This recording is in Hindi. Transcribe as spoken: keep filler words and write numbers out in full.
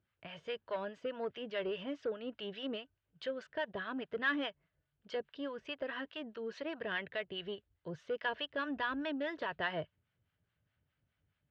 ऐसे कौन से मोती जड़े हैं सोनी टीवी में जो उसका दाम इतना है, जबकि उसी तरह के दूसरे ब्रांड का टीवी उससे काफी कम दाम में मिल जाता है।